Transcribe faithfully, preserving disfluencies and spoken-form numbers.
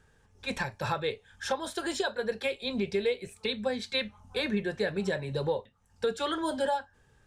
কি থাকতে হবে সমস্ত কিছু আপনাদেরকে ইন ডিটেলে স্টেপ বাই স্টেপ এই ভিডিওতে আমি জানিয়ে দেব। তো চলুন বন্ধুরা